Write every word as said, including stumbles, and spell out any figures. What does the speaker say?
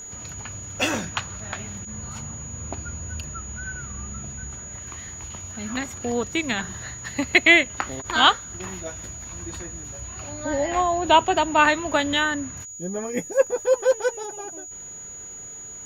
Ay, nice puting ah. Ha? Ganda. Ang design nila. Oo, dapat ang bahay mo ganyan. Yun naman isa.